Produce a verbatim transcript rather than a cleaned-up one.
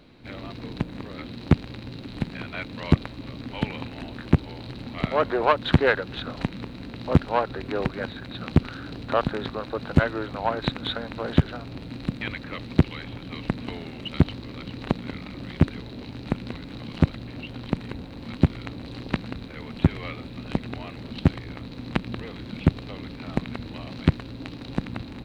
And that brought uh, Mola along. Oh, what, did, what scared him so? What, what did go against it so? Thought they was going to put the niggers and the whites in the same place or something? In a couple of places, those poles, that's what, that's what they're, I read they were both that way, fellas like those people. But uh, there were two other things. One was the, uh, really, this public housing lobby.